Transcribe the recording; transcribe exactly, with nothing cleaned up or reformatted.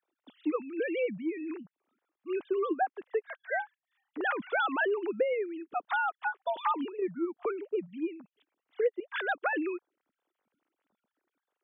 Yumlani bienu. Nsuru bepete kakra. Na frama no bewi papa papa hamu edu kunu ebien. Friti anapanu.